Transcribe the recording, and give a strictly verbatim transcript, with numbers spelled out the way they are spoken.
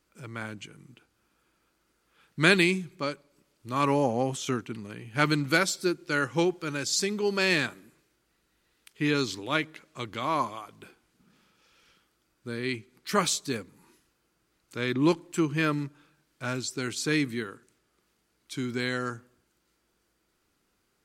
imagined. Many, but not all, certainly, have invested their hope in a single man. He is like a god. They trust him. They look to him as their Savior, to their